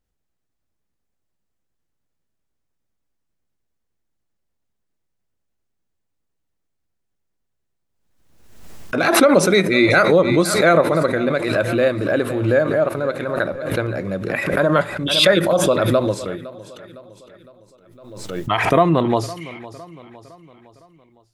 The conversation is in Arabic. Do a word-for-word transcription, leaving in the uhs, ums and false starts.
الافلام مصريه ايه؟ ها، بص اعرف، وانا بكلمك الافلام بالالف واللام، اعرف ان انا بكلمك على الافلام الاجنبيه. احنا انا ما- مش شايف اصلا افلام مصريه، مع احترامنا لمصر.